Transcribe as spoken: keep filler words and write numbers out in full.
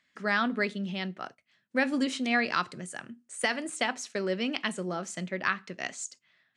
Groundbreaking handbook. Revolutionary optimism. Seven steps for living as a love-centered activist.